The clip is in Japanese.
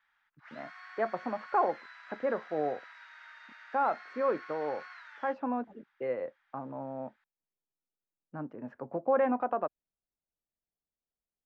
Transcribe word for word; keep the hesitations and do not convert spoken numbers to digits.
ですね。で、やっぱその負荷をかける方が強いと、最初のうちって、あの、なんていうんですか、ご高齢の方だ